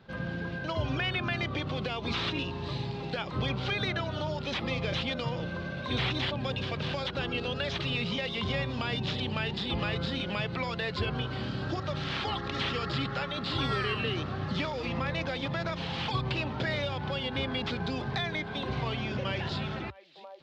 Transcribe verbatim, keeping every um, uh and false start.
You know, many, many people that we see that we really don't know this nigga, you know. You see somebody for the first time, you know, next thing you hear, you hear my G, my G, my G, my blood, eh, Jimmy. Who the fuck is your G? Tani G, really? Yo, my nigga, you better fucking pay up when you need me to do anything for you, my G.